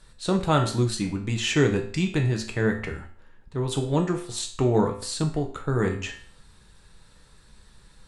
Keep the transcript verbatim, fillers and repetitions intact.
Sometimes Lucy would be sure that deep in his character there was a wonderful store of simple courage.